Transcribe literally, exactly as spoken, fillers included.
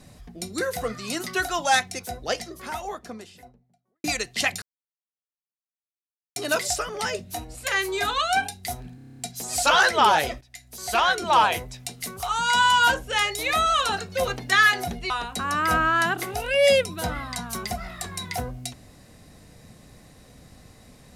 We're from the Intergalactic Light and Power Commission. We're here to check enough sunlight. Senor? Sunlight! Sunlight! Oh, senor! Tu danti! Arriba!